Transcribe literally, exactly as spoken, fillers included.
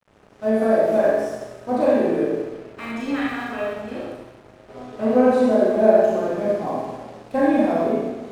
Hi, fine, thanks. What are you doing? I'm doing my homework with you. I'm going to my bed to my bed home. Can you help me?